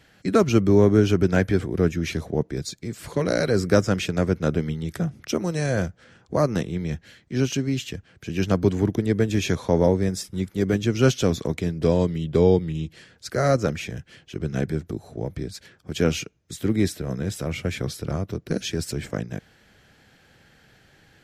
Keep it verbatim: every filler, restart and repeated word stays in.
I dobrze byłoby, żeby najpierw urodził się chłopiec. I w cholerę zgadzam się nawet na Dominika. Czemu nie? Ładne imię. I rzeczywiście, przecież na podwórku nie będzie się chował, więc nikt nie będzie wrzeszczał z okien Domi, Domi. Zgadzam się, żeby najpierw był chłopiec. Chociaż z drugiej strony starsza siostra to też jest coś fajnego.